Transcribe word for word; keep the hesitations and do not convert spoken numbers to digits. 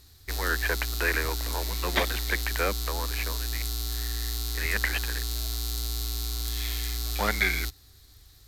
We're accepting the Daily Oklahoma. No one has picked it up. No one has shown any any interest in it. When did it